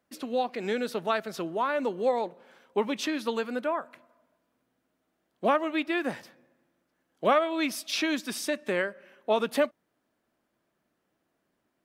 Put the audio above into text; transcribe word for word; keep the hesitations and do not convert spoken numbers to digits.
to walk in newness of life. And so why in the world would we choose to live in the dark? Why would we do that? Why would we choose to sit there while the temple